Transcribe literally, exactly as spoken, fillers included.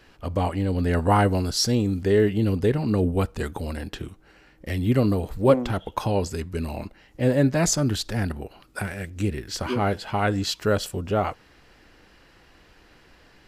about, you know, when they arrive on the scene, they're, you know, they don't know what they're going into, and you don't know what type of calls they've been on. And and that's understandable. I, I get it. It's a yeah. high, it's highly stressful job.